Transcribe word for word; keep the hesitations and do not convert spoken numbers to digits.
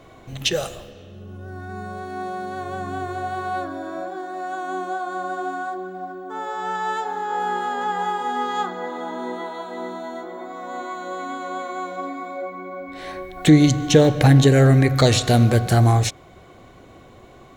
Ciao. توی اینجا پنجره رو میکاشتم به تماش.